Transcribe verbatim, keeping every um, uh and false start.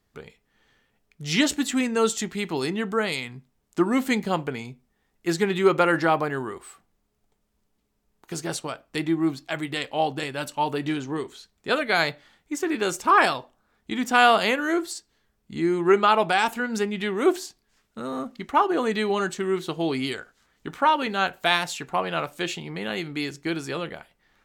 Just between those two people in your brain, the roofing company is going to do a better job on your roof. Because guess what? They do roofs every day, all day. That's all they do is roofs. The other guy, he said he does tile. You do tile and roofs? You remodel bathrooms and you do roofs? Uh, you probably only do one or two roofs a whole year. You're probably not fast. You're probably not efficient. You may not even be as good as the other guy.